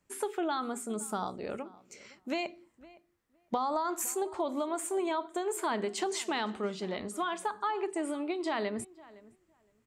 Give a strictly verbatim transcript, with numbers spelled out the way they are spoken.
sıfırlanmasını sağlıyorum. Ve bağlantısını, kodlamasını yaptığınız halde çalışmayan projeleriniz varsa Aygıt Yazılım güncellemesi